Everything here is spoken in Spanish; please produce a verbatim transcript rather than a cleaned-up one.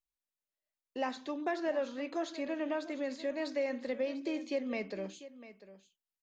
Las tumbas de los ricos tienen unas dimensiones de entre veinte y cien metros.